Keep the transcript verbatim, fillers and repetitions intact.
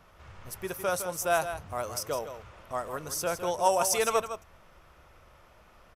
Let's be the first ones there. All right, let's go. All right, we're in the circle. Oh, I see another...